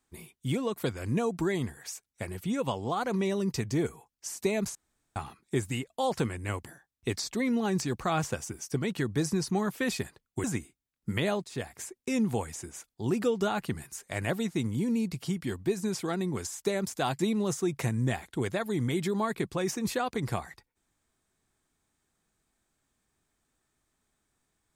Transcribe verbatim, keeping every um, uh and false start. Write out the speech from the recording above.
You look for the no-brainers. And if you have a lot of mailing to do, Stamps dot com is the ultimate no-brainer. It streamlines your processes to make your business more efficient. With easy mail checks, invoices, legal documents, and everything you need to keep your business running with Stamps. Seamlessly connect with every major marketplace and shopping cart.